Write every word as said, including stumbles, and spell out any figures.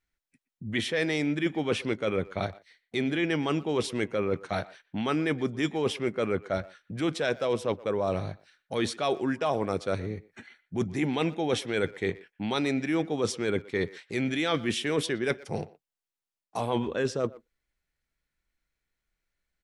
विषय ने इंद्रिय को वश में कर रखा है, इंद्रिय ने मन को वश में कर रखा है, मन ने बुद्धि को वश में कर रखा है, जो चाहता है वो सब करवा रहा है। और इसका उल्टा होना चाहिए, बुद्धि मन को वश में रखे, मन इंद्रियों को वश में रखे, इंद्रियां विषयों से विरक्त हों। अब ऐसा